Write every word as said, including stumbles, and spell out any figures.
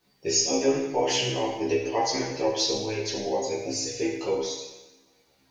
The southern portion of the department drops away towards the Pacific coast.